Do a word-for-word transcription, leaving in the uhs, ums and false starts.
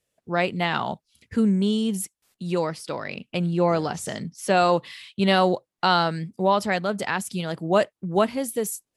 right now who needs your story and your lesson. So, you know, um, Walter, I'd love to ask you, you know, like what, what has this